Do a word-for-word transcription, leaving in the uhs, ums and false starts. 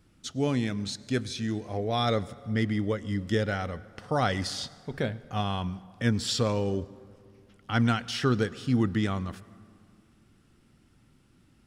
Williams gives you a lot of maybe what you get out of Price. Okay. Um, and so I'm not sure that he would be on the